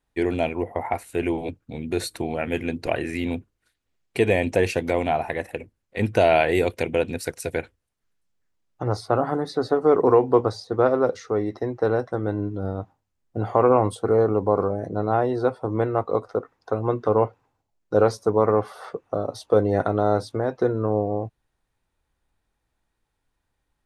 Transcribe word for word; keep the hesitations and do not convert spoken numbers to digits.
يقولوا لنا نروحوا حفلوا وانبسطوا واعملوا اللي انتوا عايزينه كده يعني. انت يشجعونا على حاجات حلوه. انت ايه اكتر بلد نفسك تسافرها؟ انا الصراحه نفسي اسافر اوروبا، بس بقلق شويتين ثلاثه من من حوار العنصريه اللي بره. يعني انا عايز افهم منك اكتر طالما انت رحت درست بره في آه، اسبانيا. انا سمعت انه